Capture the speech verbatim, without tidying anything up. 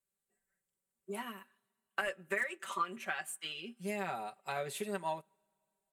Yeah. Uh, very contrasty. Yeah, I was treating them all